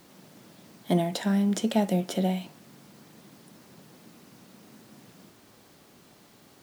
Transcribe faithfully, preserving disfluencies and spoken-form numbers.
in our time together today.